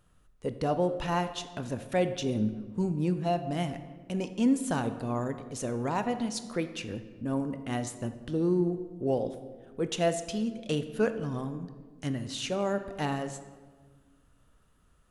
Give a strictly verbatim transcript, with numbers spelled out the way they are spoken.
The double patch of the Fred Jim whom you have met, and the inside guard is a ravenous creature known as the Blue Wolf, which has teeth a foot long and as sharp as